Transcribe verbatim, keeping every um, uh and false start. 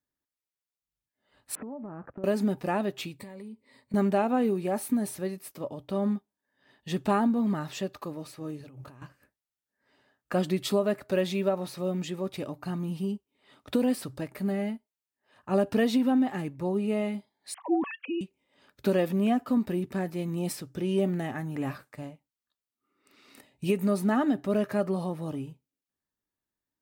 Slová, ktoré sme práve čítali, nám dávajú jasné svedectvo o tom, že Pán Boh má všetko vo svojich rukách. Každý človek prežíva vo svojom živote okamihy, ktoré sú pekné, ale prežívame aj boje, skúšky, ktoré v nejakom prípade nie sú príjemné ani ľahké. Jedno známe porekadlo hovorí: